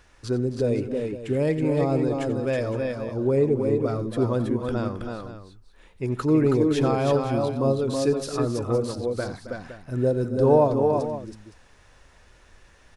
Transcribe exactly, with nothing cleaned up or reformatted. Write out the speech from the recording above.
in the day, dragging on the travail a weight of about two hundred pounds, including a child whose mother sits on the horse's back, and that a dog